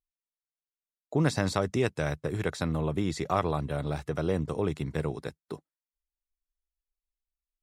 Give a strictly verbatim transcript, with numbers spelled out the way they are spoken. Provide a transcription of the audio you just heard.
Kunnes hän sai tietää, että yhdeksän nolla viisi Arlandaan lähtevä lento olikin peruutettu.